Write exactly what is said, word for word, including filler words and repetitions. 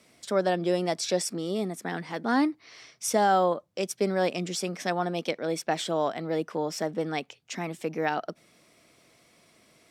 store that I'm doing that's just me and it's my own headline. So it's been really interesting because I want to make it really special and really cool. So I've been like trying to figure out a